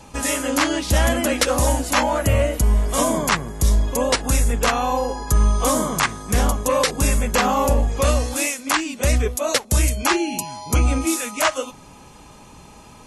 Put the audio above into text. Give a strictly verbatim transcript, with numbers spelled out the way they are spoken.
In the hood, shine make the whole party. Uh, fuck with me, dog. Uh, now fuck with me, dog. Fuck with me, baby, fuck with me. We can be together.